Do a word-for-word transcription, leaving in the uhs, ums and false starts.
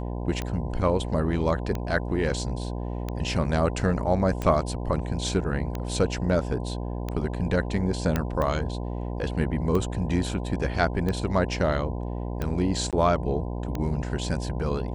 which compels my reluctant acquiescence, and shall now turn all my thoughts upon considering of such methods for the conducting this enterprise as may be most conducive to the happiness of my child, and least liable to wound her sensibility.